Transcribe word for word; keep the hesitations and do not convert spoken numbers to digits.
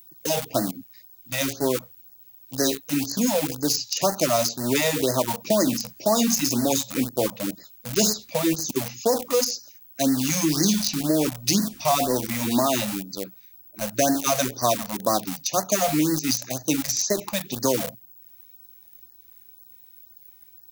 open. Therefore, the inflow of these chakras where they have a point, points is the most important. This points your focus and you reach more deep part of your mind uh, than other part of your body. Chakra means is, I think, sacred door.